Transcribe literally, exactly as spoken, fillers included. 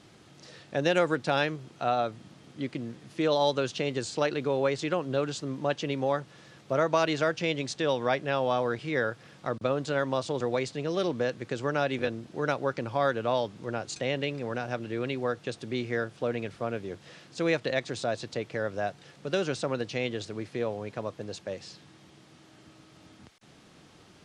And then over time, uh, you can feel all those changes slightly go away, so you don't notice them much anymore. But our bodies are changing still right now while we're here. Our bones and our muscles are wasting a little bit because we're not even, we're not working hard at all. We're not standing and we're not having to do any work just to be here floating in front of you. So we have to exercise to take care of that. But those are some of the changes that we feel when we come up into space.